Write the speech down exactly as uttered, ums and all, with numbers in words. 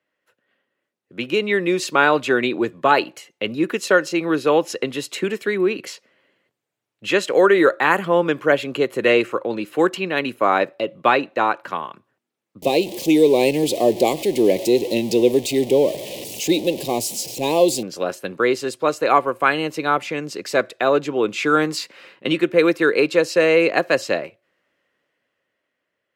Begin your new smile journey with Byte, and you could start seeing results in just two to three weeks. Just order your at-home impression kit today for only fourteen ninety-five at byte dot com. Byte clear aligners are doctor-directed and delivered to your door. Treatment costs thousands less than braces, plus they offer financing options, accept eligible insurance, and you could pay with your H S A, F S A.